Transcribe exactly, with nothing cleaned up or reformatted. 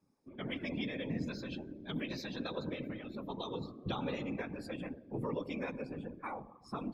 Everything he did in his decision, every decision that was made for Yusuf, Allah was dominating that decision, overlooking that decision. How? Some